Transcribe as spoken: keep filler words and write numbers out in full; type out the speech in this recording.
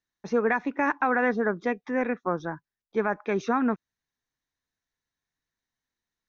La informació gràfica haurà de ser objecte de refosa, llevat que això no